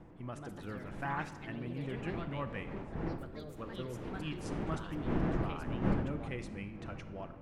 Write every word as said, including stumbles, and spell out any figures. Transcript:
He must observe the fast, and may neither drink nor bathe. What little he eats must be dry. In no case may he touch water.